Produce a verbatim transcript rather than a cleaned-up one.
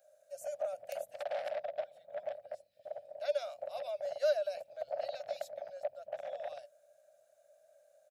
ja sõbrad teistest gruppidest. täna avame Jõelähtmel neljateistkümnendat hooaega.